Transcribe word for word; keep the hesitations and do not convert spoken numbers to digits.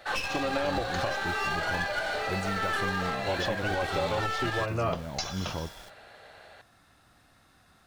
so eine Enamel Cup bekommen. Wenn sie davon... Well, something like that, I don't see why not. Angeschaut.